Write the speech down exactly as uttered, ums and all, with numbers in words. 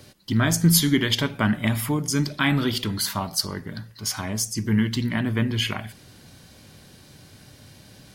Die meisten Züge der Stadtbahn Erfurt sind Einrichtungsfahrzeuge, das heißt, sie benötigen eine Wendeschleife.